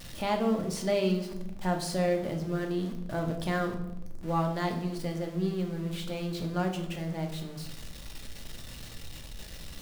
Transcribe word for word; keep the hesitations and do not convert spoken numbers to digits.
Cattle and slaves have served as money of account while not used as a medium of exchange in larger transactions.